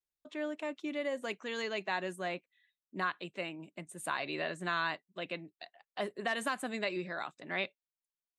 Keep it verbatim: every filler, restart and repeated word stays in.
culture, look how cute it is. Like clearly like that is like not a thing in society. That is not like an, a, that is not something that you hear often, right?